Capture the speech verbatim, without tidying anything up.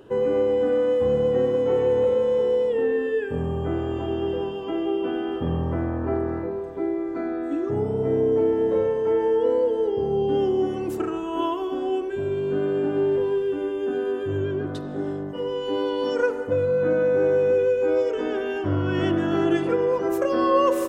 Jungfrau